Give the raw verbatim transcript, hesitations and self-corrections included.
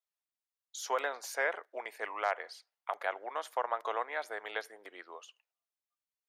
Suelen ser unicelulares, aunque algunos forman colonias de miles de individuos.